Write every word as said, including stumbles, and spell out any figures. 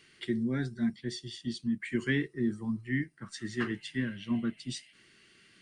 Quesnoise d'un classicisme épuré, est vendue par ses héritiers à Jean-Baptiste